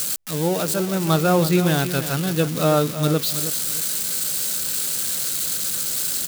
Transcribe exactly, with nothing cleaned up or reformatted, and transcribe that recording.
वो असल में मज़ा उसी में आता था ना, जब आ, मतलब